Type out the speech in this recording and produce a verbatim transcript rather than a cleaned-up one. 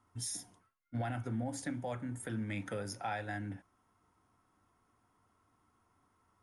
One of the most important filmmakers Ireland